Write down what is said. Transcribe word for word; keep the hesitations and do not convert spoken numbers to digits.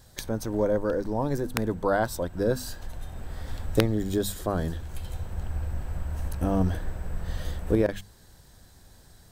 expensive or whatever, as long as it's made of brass like this, then you're just fine. Um, but yeah.